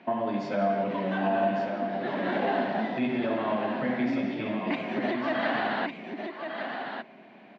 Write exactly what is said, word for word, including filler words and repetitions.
Normally sound with your mom, leave me alone, bring me some candy.